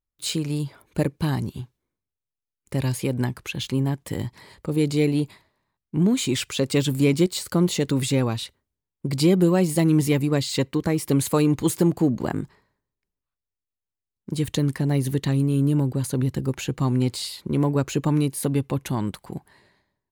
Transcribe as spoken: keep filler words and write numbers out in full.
Cili per pani. Teraz jednak przeszli na ty. Powiedzieli: musisz przecież wiedzieć, skąd się tu wzięłaś. Gdzie byłaś, zanim zjawiłaś się tutaj z tym swoim pustym kubłem? Dziewczynka najzwyczajniej nie mogła sobie tego przypomnieć. Nie mogła przypomnieć sobie początku.